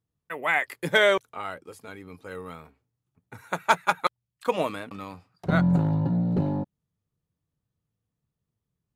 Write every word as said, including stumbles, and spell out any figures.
Whack. All right, let's not even play around. Come on, man. No.